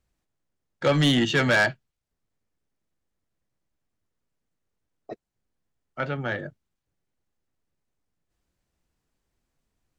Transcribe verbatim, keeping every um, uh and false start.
ก็มีใช่ไหมว่าทำไมอ่ะ